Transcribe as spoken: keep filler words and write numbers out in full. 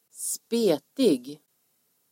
spetig